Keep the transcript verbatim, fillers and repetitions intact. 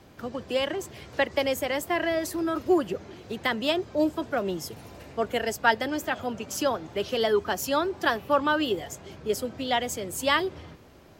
Gutiérrez, pertenecer a esta red es un orgullo y también un compromiso, porque respalda nuestra convicción de que la educación transforma vidas y es un pilar esencial